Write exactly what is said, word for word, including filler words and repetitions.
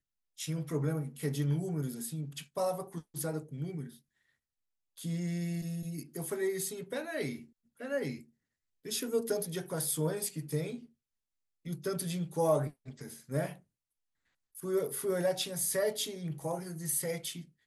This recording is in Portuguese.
tinha um problema que é de números, assim, tipo palavra cruzada com números, que eu falei assim, peraí, peraí, deixa eu ver o tanto de equações que tem e o tanto de incógnitas, né? Fui, fui olhar, tinha sete incógnitas e sete